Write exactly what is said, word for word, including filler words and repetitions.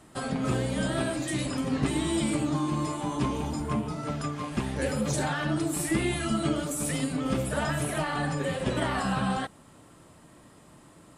Amanhã de domingo, eu te anuncio nos sinos das catedrais.